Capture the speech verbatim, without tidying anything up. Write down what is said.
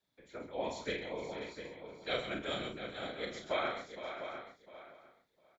from all stakeholders, government, government, government,